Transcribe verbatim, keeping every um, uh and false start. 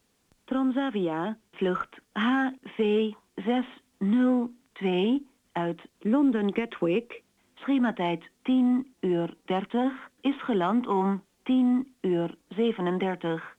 Transavia vlucht H V zes nul twee uit London Gatwick, schematijd tien uur dertig, is geland om tien uur zevenendertig.